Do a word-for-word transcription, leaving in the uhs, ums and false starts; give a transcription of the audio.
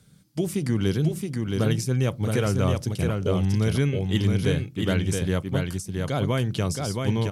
Bu figürlerin, bu figürlerin belgeselini yapmak herhalde artık, yani herhalde onların, onların elinde bir belgeseli yapmak, belgeseli yapmak galiba imkansız. Galiba Bunu